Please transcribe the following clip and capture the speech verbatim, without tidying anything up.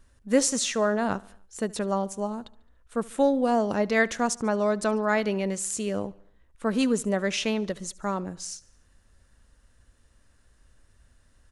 "This is sure enough," said Sir Launcelot, "for full well I dare trust my lord's own writing and his seal, for he was never shamed of his promise."